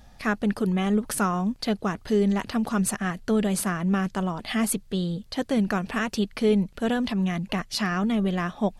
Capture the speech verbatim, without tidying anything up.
ค่ะเป็นคุณแม่ลูกสองเธอกวาดพื้นและทำความสะอาดตู้โดยสารมาตลอดห้าสิบปีเธอตื่นก่อนพระอาทิตย์ขึ้นเพื่อเริ่มทำงานกะเช้าในเวลา หก